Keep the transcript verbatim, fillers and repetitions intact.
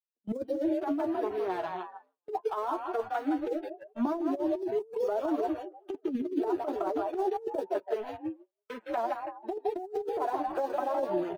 مجھے سمجھ نہیں آ رہا کہ آپ کمپنی سے معمولی رشتے داروں میں اتنی لاپرواہی کیوں نہیں کر سکتے ہیں؟ اس کا گڑبڑائے ہوئے